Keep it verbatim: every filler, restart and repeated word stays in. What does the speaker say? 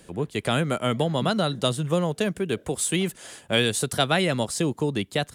Il y a quand même un bon moment dans, dans une volonté un peu de poursuivre euh, ce travail amorcé au cours des quatre